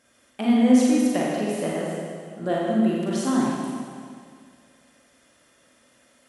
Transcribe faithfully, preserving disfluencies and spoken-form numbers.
And in this respect, he says, let them be for signs.